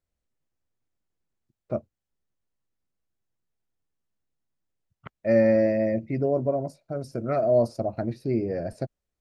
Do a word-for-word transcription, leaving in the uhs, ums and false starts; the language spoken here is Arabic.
طب آه في دول بره مصر حابب اسافرها، اه الصراحه نفسي اسافر